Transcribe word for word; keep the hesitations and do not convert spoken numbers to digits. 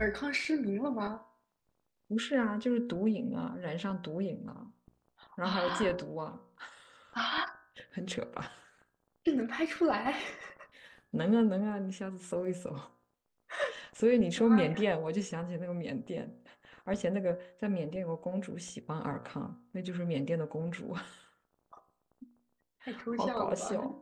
尔康失明了吗？不是啊，就是毒瘾啊，染上毒瘾了，然后还要戒啊毒啊，啊，很扯吧？这能拍出来？能啊能啊，你下次搜一搜。所以你说妈呀！缅甸，我就想起那个缅甸，而且那个在缅甸有个公主喜欢尔康，那就是缅甸的公主，太抽好象了吧？搞笑。